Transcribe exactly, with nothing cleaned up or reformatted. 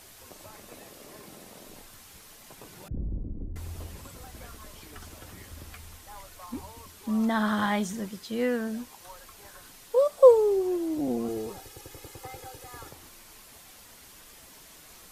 Nice, look at you. Woohoo!